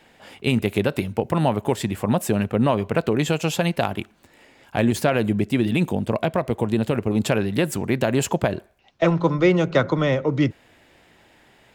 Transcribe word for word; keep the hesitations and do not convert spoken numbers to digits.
ente che da tempo promuove corsi di formazione per nuovi operatori sociosanitari. A illustrare gli obiettivi dell'incontro è proprio il coordinatore provinciale degli Azzurri, Dario Scopel. È un convegno che ha come obiettivo